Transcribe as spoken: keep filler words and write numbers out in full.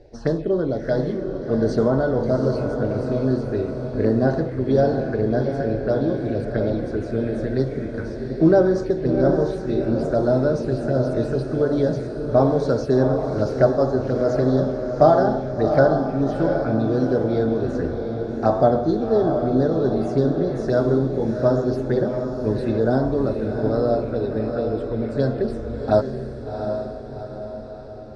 Centro de la calle, donde se van a alojar las instalaciones de drenaje pluvial, drenaje sanitario y las canalizaciones eléctricas. Una vez que tengamos eh, instaladas estas, estas tuberías, vamos a hacer las capas de terracería para dejar incluso a nivel de riego de cero. A partir del primero de diciembre se abre un compás de espera, considerando la temporada alta de venta de los comerciantes.